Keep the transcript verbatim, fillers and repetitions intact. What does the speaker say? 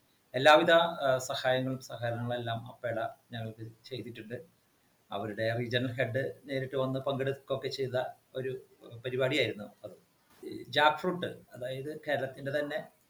എല്ലാവിധ സഹായങ്ങളും സഹകരണങ്ങളും എല്ലാം അപ്പേട ഞങ്ങൾക്ക് ചെയ്തിട്ടുണ്ട്. അവരുടെ റീജിയണൽ ഹെഡ് നേരിട്ട് വന്ന് പങ്കെടുക്കുകയൊക്കെ ചെയ്ത ഒരു പരിപാടിയായിരുന്നു അത്. ജാക്ക് ഫ്രൂട്ട്, അതായത് കേരളത്തിൻ്റെ തന്നെ